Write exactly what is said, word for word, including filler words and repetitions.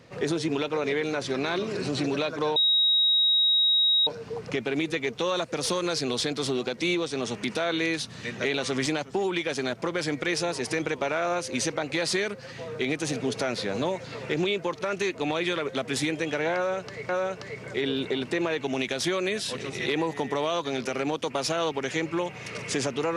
Es un simulacro a nivel nacional, es un simulacro que permite que todas las personas en los centros educativos, en los hospitales, en las oficinas públicas, en las propias empresas, estén preparadas y sepan qué hacer en estas circunstancias, ¿no? Es muy importante, como ha dicho la, la presidenta encargada, el, el tema de comunicaciones. Hemos comprobado que en el terremoto pasado, por ejemplo, se saturaron